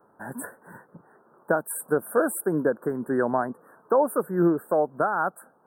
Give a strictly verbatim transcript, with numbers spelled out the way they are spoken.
That's the first thing that came to your mind. Those of you who thought that